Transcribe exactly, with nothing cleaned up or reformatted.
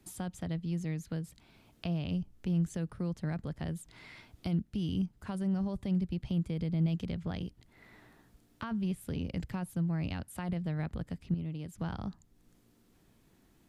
subset of users was A, being so cruel to replicas, and B, causing the whole thing to be painted in a negative light. Obviously, it caused some worry outside of the replica community as well.